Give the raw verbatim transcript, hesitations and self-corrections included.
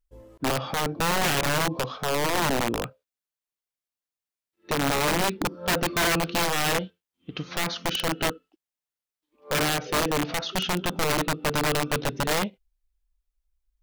মহাগণ আৰু গসাও মিলিব তে মৌলিক উৎপাদীকৰণ কি হয় এটো ফাৰ্স্ট কোৱেশ্চনটো কৰা আছে দেন ফাৰ্স্ট কোৱেশ্চনটো মৌলিক উৎপাদীকৰণ পদ্ধতিৰে